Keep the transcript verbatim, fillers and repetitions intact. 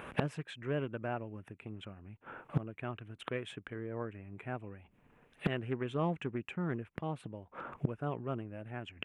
Essex dreaded a battle with the king's army on account of its great superiority in cavalry, and he resolved to return, if possible, without running that hazard.